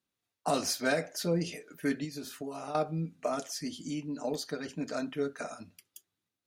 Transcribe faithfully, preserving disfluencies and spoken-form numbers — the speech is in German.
Als Werkzeug für dieses Vorhaben bat sich Eden ausgerechnet ein Türke an.